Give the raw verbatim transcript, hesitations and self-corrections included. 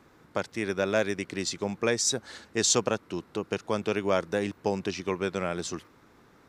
partire dall'area di crisi complessa e soprattutto per quanto riguarda il ponte ciclopedonale sul